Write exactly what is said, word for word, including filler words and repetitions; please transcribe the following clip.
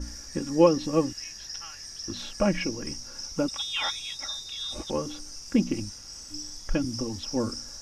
It was of these times especially that was thinking penned those words.